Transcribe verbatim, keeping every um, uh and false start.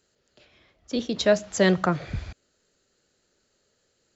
тихий час сценка